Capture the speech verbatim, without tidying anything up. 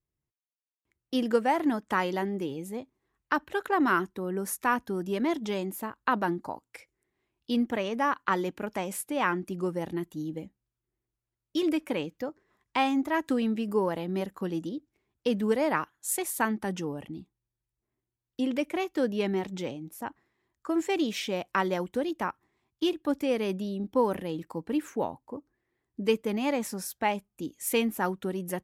Il governo thailandese ha proclamato lo stato di emergenza a Bangkok, in preda alle proteste antigovernative. Il decreto è entrato in vigore mercoledì e durerà sessanta giorni. Il decreto di emergenza conferisce alle autorità il potere di imporre il coprifuoco, detenere sospetti senza autorizzazione